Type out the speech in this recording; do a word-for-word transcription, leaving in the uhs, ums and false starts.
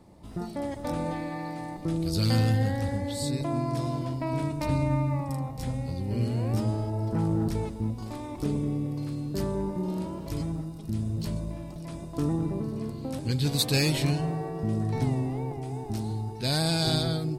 'Cause I'm sitting on the top of the world. Went to the station down